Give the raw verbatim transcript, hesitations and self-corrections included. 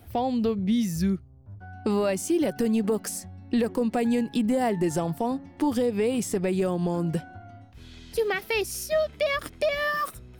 font des bisous. Voici la Tony Box, le compagnon idéal des enfants pour rêver et s'éveiller au monde. Tu m'as fait super peur!